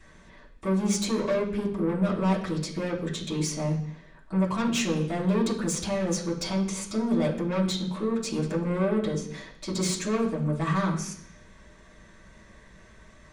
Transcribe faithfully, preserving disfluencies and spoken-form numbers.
though these two old people were not likely to be able to do so. On the contrary, their ludicrous terrors would tend to stimulate the wanton cruelty of the marauders to destroy them with a house.